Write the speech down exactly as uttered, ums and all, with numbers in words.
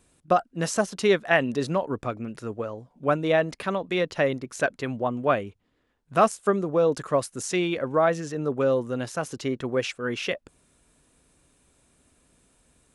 But necessity of end is not repugnant to the will, when the end cannot be attained except in one way. Thus from the will to cross the sea arises in the will the necessity to wish for a ship.